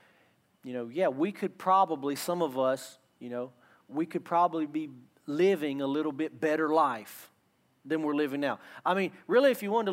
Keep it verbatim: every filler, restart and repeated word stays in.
You know, yeah, we could probably, some of us, you know, we could probably be living a little bit better life than we're living now. I mean, really, if you wanted to